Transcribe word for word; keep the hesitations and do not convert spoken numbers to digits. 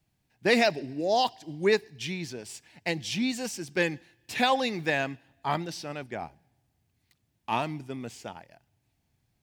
They have walked with Jesus, and Jesus has been telling them, I'm the Son of God. I'm the Messiah.